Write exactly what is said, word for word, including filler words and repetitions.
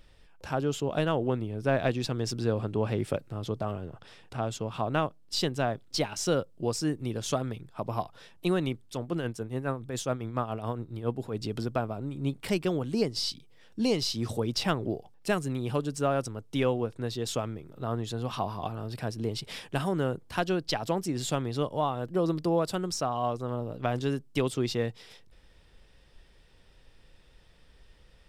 他就说哎，那我问你在 I G 上面是不是有很多黑粉？然后说当然了。他就说好，那现在假设我是你的酸民好不好？因为你总不能整天这样被酸民骂，然后你又不回击，不是办法。你你可以跟我练习练习回呛我，这样子你以后就知道要怎么 deal with 那些酸民了。然后女生说好好啊，然后就开始练习。然后呢，他就假装自己是酸民，说哇肉这么多，穿那么少，怎么反正就是丢出一些。